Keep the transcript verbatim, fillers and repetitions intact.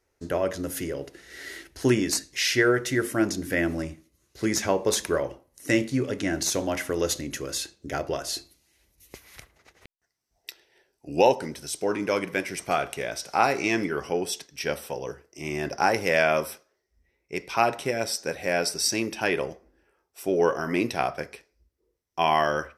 and dogs in the field. Please share it to your friends and family. Please help us grow. Thank you again so much for listening to us. God bless. Welcome to the Sporting Dog Adventures podcast. I am your host, Jeff Fuller, and I have a podcast that has the same title for our main topic, our